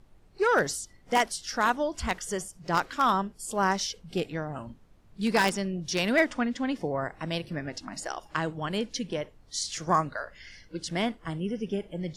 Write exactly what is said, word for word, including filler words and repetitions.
yours. That's travel texas dot com slash get your own. You guys, in January of twenty twenty-four, I made a commitment to myself. I wanted to get stronger, which meant I needed to get in the